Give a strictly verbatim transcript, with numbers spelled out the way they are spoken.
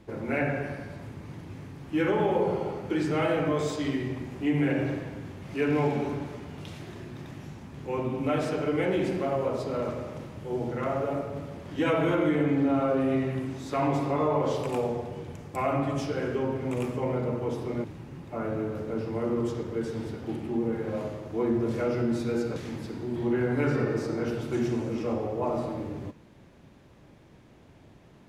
Jer ovo priznanje nosi ime jednog od najsavremenijih stvaralaca ovog grada. Ja verujem da i samo stvaralaštvo Antića je doprinelo tome da postane, ajde da kažemo, evropska predstavnica kulture, ja volim da kažem i svetska predstavnica kulture, jer ne znam da se nešto slično održava u Laziji.